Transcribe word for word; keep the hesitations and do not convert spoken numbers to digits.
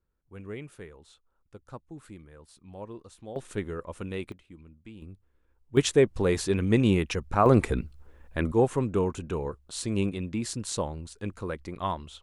When rain fails, the Kapu females model a small figure of a naked human being, which they place in a miniature palanquin and go from door to door, singing indecent songs and collecting alms.